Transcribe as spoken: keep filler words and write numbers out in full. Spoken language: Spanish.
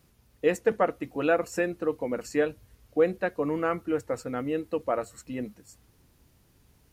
Este particular centro comercial cuenta con un amplio estacionamiento para sus clientes.